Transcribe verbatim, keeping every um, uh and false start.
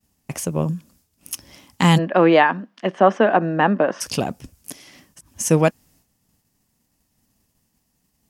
flexible. And oh yeah, it's also a members club. So what